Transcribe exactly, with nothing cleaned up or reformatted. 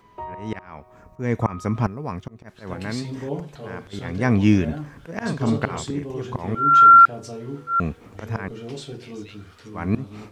ระยะยาวเพื่อให้ความสัมพันธ์ระหว่างช่องแคบไต้หวันนั้นพัฒนาไปอย่างยั่งยืนโดยอ้างคำกล่าวเปรียบเทียบของประธานไต้หวัน